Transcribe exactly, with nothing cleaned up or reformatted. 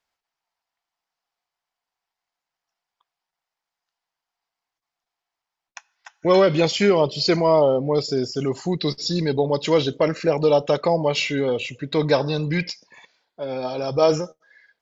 Ouais, ouais, bien sûr, hein. Tu sais, moi, euh, moi c'est, c'est le foot aussi. Mais bon, moi, tu vois, j'ai pas le flair de l'attaquant. Moi, je suis, euh, je suis plutôt gardien de but euh, à la base.